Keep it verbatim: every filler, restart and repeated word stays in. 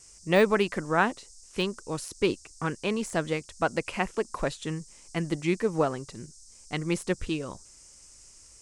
Nobody could write, think or speak on any subject but the Catholic question and the Duke of Wellington and Mister Peel.